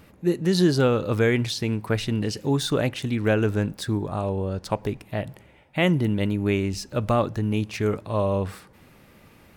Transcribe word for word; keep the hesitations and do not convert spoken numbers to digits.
This is a, a very interesting question that's also actually relevant to our topic at hand in many ways, about the nature of